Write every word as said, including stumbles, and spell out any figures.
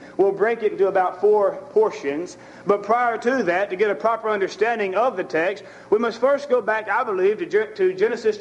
We'll break it into about four portions. But prior to that, to get a proper understanding of the text, we must first go back, I believe, to Genesis